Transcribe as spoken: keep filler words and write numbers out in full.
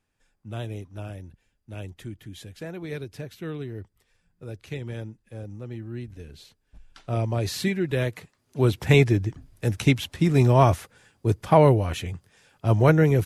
nine eight nine, nine two two six. And we had a text earlier that came in, and let me read this. Uh, my cedar deck was painted and keeps peeling off with power washing. I'm wondering if